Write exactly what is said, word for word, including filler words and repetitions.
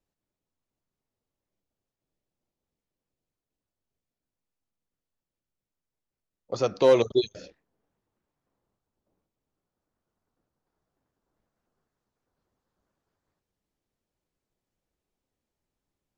O sea, todos los días.